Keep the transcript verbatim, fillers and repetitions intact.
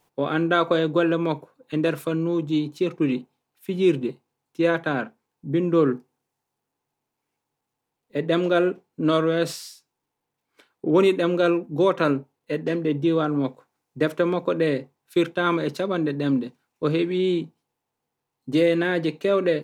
o anda ko e golle makko e nder fannuji certudi fijirde théâtre bindol e demgal norwes woni demgal gotal e demde diwan makko defte makko de firtama e caɓande demde o heɓi jeenaje kewɗe